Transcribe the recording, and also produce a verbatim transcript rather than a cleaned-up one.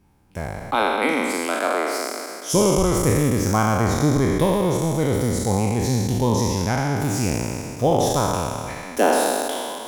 Solo por este fin de semana descubre todos los modelos disponibles en tu concesionario oficial Volkswagen.